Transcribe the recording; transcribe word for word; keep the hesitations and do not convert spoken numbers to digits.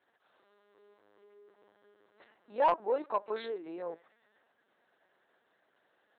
я горько пожалел